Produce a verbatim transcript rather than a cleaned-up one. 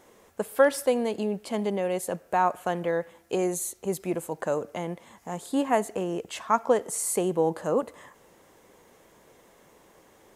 The first thing that you tend to notice about Thunder is his beautiful coat, and uh, he has a chocolate sable coat.